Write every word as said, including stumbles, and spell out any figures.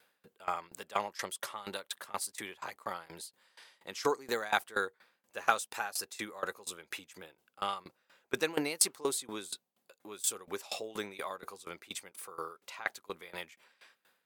um, that Donald Trump's conduct constituted high crimes. And shortly thereafter, the House passed the two articles of impeachment. Um, but then when Nancy Pelosi was was sort of withholding the articles of impeachment for tactical advantage,